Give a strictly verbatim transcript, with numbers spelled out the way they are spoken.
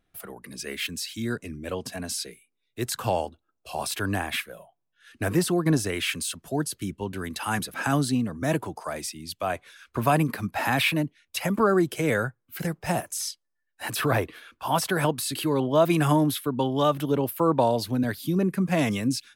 organizations here in Middle Tennessee. It's called Poster Nashville. Now, this organization supports people during times of housing or medical crises by providing compassionate, temporary care for their pets. That's right. Poster helps secure loving homes for beloved little furballs when their human companions